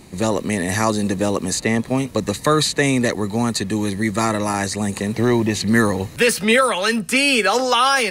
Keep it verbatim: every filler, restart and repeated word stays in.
development and housing development standpoint. But the first thing that we're going to do is revitalize Lincoln through this mural. This mural, indeed, a lion.